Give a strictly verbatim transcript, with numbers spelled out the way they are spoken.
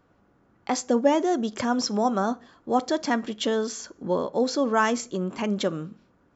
as the weather becomes warmer water temperatures will also rise in tandem